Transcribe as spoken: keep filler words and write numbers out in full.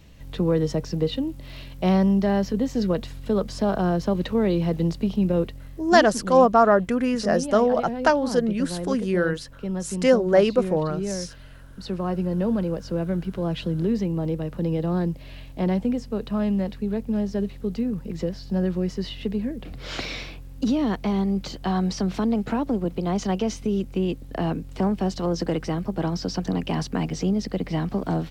toward this exhibition. And uh, so this is what Philip Sa- uh, Salvatore had been speaking about. Let recently. us go about our duties as me, though I, I, I a thousand useful years still lay before us. Year, surviving on no money whatsoever, and people actually losing money by putting it on. And I think it's about time that we recognize that other people do exist and other voices should be heard. Yeah, and um, some funding probably would be nice. And I guess the, the um, film festival is a good example, but also something like Gasp Magazine is a good example of